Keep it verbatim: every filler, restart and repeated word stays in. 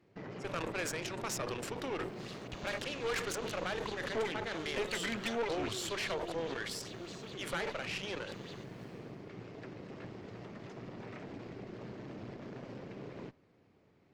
Você está no presente, no passado ou no futuro. Para quem hoje, por exemplo, trabalha com mercado de pagamento ou social commerce e vai para a China,